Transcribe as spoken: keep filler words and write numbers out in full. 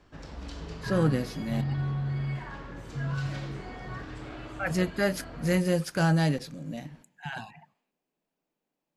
そうですね。あ、絶対つ全然使わないですもんね。はい。